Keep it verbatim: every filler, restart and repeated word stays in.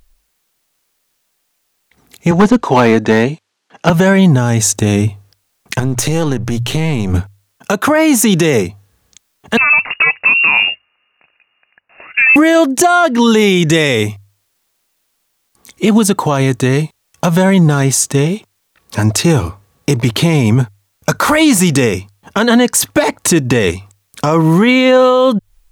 It was a quiet day, a very nice day, until it became a crazy day. A real dogly day. It was a quiet day, a very nice day, until it became a crazy day, an unexpected day, a real